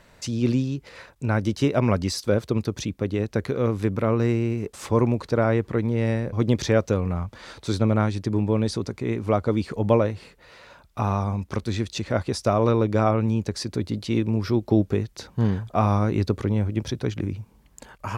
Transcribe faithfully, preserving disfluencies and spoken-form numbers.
cílí na děti a mladistvé v tomto případě, tak vybrali formu, která je pro ně hodně přijatelná. Což znamená, že ty bonbony jsou taky v lákavých obalech. A protože v Čechách je stále legální, tak si to děti můžou koupit hmm. a je to pro ně hodně přitažlivý. A